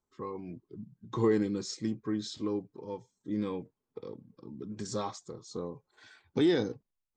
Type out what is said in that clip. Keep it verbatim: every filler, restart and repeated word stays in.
from going in a slippery slope of, you know, uh, disaster. So, but yeah,